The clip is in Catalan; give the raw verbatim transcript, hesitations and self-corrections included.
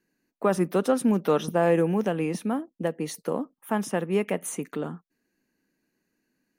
Quasi tots els motors d'aeromodelisme de pistó fan servir aquest cicle.